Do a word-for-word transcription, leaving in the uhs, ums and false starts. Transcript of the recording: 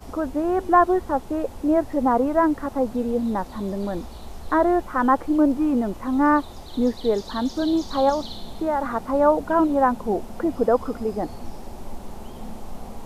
खौ जेब्लाबो सासे नेरसोनारि रां खाथायगिरि होनना सानदोंमोन आरो सानाखैमोन दि नोंथाङा मिउचुयेल फान्डफोरनि सायाव शेयार हाथायाव गावनि रांखौ खैफोदाव खोख्लैगोन।